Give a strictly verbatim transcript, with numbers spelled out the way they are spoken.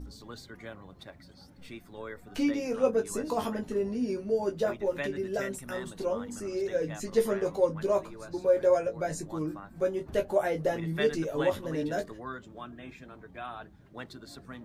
the Solicitor General of Texas, the chief lawyer for the state. Kii di Robertson koo xamante ne nii moo jàppoon kii di Lance Armstrong si si jëfandikoo drogue bu mooy dawal bicycle ba ñu teg ko ay daan yu métti wax na ne nag.